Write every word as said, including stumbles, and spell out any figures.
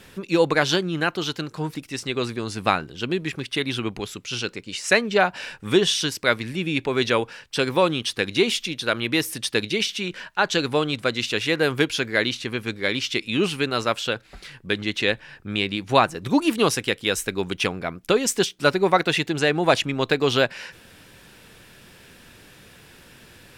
i obrażeni na to, że ten konflikt jest nierozwiązywalny. Że my byśmy chcieli, żeby po prostu przyszedł jakiś sędzia, wyższy, sprawiedliwy i powiedział czerwoni czterdzieści, czy tam niebiescy czterdzieści, a czerwoni dwadzieścia siedem, wy przegraliście, wy wygraliście i już wy na zawsze będziecie mieli władzę. Drugi wniosek, jaki ja z tego wyciągam, to jest też, dlatego warto się tym zajmować, mimo tego, że